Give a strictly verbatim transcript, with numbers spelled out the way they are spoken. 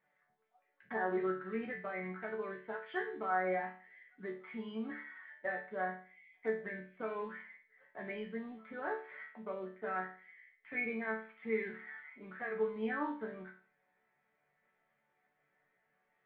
Uh, we were greeted by an incredible reception by uh, the team that uh, has been so amazing to us, both uh, treating us to incredible meals and